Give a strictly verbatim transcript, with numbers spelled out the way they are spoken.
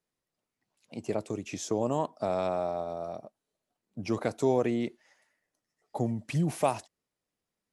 i tiratori ci sono, uh, giocatori con più fatti